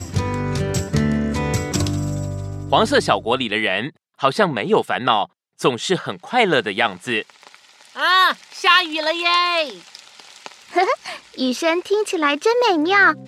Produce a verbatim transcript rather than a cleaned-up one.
黄色小国里的人好像没有烦恼，总是很快乐的样子。啊，下雨了耶！呵呵，雨声听起来真美妙，